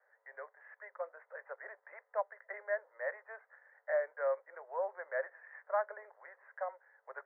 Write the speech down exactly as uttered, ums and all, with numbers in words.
you know, to speak on this. It's a very deep topic, amen, marriages. And um, in a world where marriages is struggling, we just come with a